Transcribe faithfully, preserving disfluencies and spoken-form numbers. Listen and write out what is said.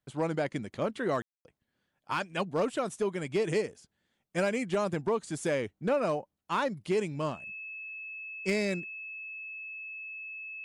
best running back in the country, arguably. I'm no Roschon's still going to get his. And I need Jonathan Brooks to say, no, no, I'm getting mine. And